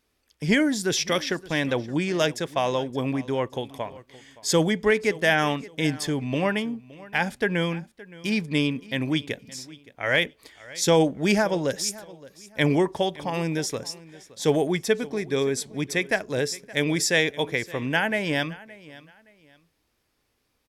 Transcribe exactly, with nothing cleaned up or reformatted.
Here is the structure plan that we like to follow when we do our cold calling. So we break it down into morning, afternoon, evening, and weekends. All right? So we have a list, and we're cold calling this list. So what we typically do is we take that list and we say, okay, from nine a.m.